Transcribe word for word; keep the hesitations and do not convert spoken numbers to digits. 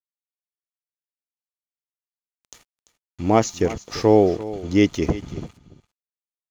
мастер шоу дети